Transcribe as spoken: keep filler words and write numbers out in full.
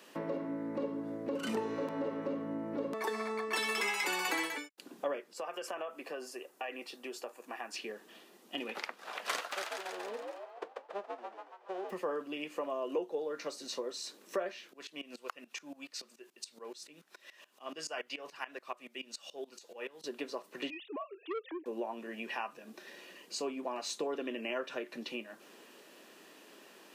Alright, so I have to stand up because I need to do stuff with my hands here. Anyway. Preferably from a local or trusted source. Fresh, which means within two weeks of the, its roasting. Um, this is the ideal time the coffee beans hold its oils. It gives off pretty the longer you have them. So you want to store them in an airtight container.